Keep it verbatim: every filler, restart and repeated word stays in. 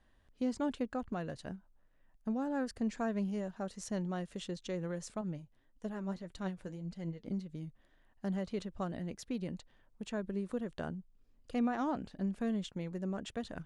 He has not yet got my letter, and while I was contriving here how to send my officious gaoleress from me, that I might have time for the intended interview, and had hit upon an expedient, which I believe would have done, came my aunt, and furnished me with a much better.